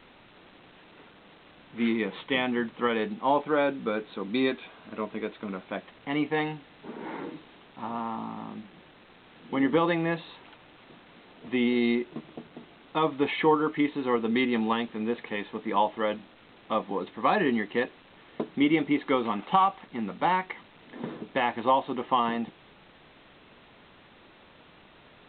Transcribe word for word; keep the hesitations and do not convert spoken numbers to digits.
the standard threaded all thread, but so be it. I don't think it's going to affect anything. Um, when you're building this, the of the shorter pieces, or the medium length in this case with the all thread of what was provided in your kit, medium piece goes on top in the back. Back is also defined.